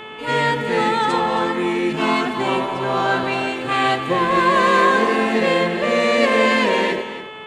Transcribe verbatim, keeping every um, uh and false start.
And victory, and victory, and victory.